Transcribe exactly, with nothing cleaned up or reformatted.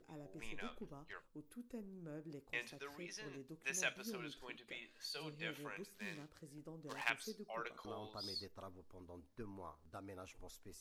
à l'A P C de Cuba, où tout un immeuble est consacré pour les documents biométriques. Jorge Bustina, président de l'A P C de Cuba. On a entamé des travaux pendant deux mois d'aménagement spécial